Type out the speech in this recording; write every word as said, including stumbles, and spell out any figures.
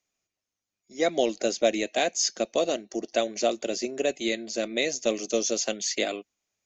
Hi ha moltes varietats que poden portar uns altres ingredients a més dels dos essencials.